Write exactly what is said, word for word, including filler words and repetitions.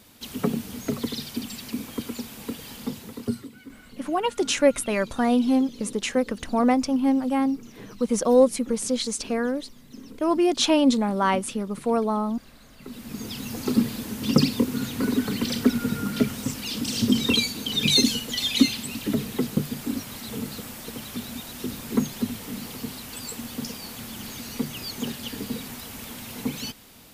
If one of the tricks they are playing him is the trick of tormenting him again, with his old superstitious terrors, there will be a change in our lives here before long.